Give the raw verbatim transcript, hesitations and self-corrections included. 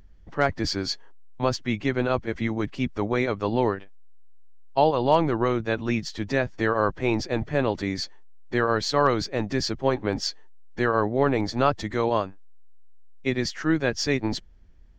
practices, must be given up if you would keep the way of the Lord. All along the road that leads to death there are pains and penalties, there are sorrows and disappointments, there are warnings not to go on. It is true that Satan's